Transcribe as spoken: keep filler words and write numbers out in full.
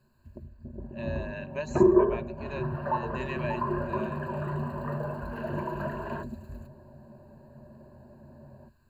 آه بس فبعد كده الدنيا بقت آه